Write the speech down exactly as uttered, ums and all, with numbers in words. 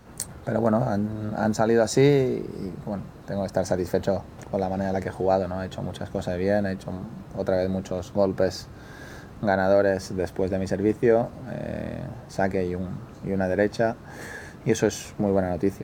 Pero bueno, han, han salido así y bueno, tengo que estar satisfecho con la manera en la que he jugado, ¿no? He hecho muchas cosas bien, he hecho otra vez muchos golpes ganadores después de mi servicio, eh, saque y, un, y una derecha, y eso es muy buena noticia.